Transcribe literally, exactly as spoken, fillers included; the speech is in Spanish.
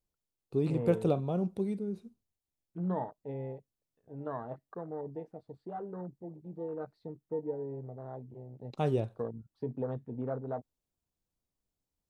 ¿Podéis limpiarte Eh, las manos un poquito de eso? no, eh, no, es como desasociarlo un poquitito de la acción propia de matar a alguien, eh, Ah, ya. con simplemente tirar de la